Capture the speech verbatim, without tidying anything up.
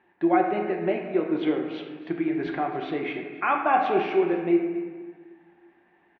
Do I think that Mayfield deserves to be in this conversation? I'm not so sure that Mayfield...